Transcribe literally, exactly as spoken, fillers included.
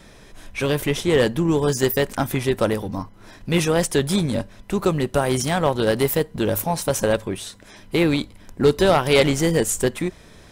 Je réfléchis à la douloureuse défaite infligée par les Romains. Mais je reste digne, tout comme les Parisiens lors de la défaite de la France face à la Prusse. Et oui, l'auteur a réalisé cette statue